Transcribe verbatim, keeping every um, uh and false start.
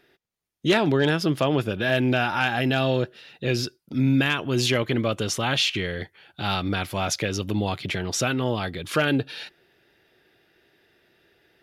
Yeah, we're going to have some fun with it. And uh, I, I know as Matt was joking about this last year, uh, Matt Velasquez of the Milwaukee Journal Sentinel, our good friend,